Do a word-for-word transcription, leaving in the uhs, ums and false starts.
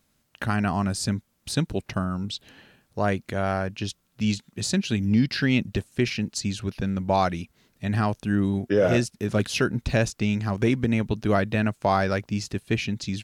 kind of on a sim- simple terms, like uh, just these essentially nutrient deficiencies within the body, and how through yeah. his like certain testing, how they've been able to identify like these deficiencies